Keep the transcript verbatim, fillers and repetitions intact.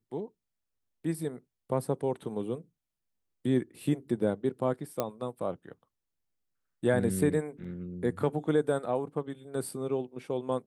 Bu bizim pasaportumuzun bir Hintli'den, bir Pakistanlı'dan farkı yok. Yani Hmm, senin e, hmm. Kapıkule'den Avrupa Birliği'ne sınır olmuş olman